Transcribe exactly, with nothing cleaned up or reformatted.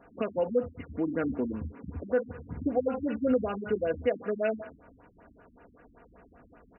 কবচ পরিধান করুন। অর্থাৎ খুব অল্পের জন্য বাঁধতে পারছি, আপনারা